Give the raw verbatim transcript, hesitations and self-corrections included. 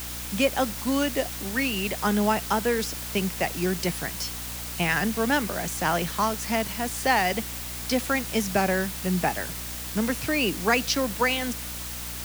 Get a good read on why others think that you're different. And remember, as Sally Hogshead has said, different is better than better. Number three, write your brand's